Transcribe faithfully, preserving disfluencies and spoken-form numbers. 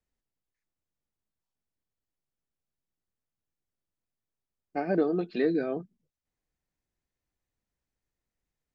Caramba, que legal.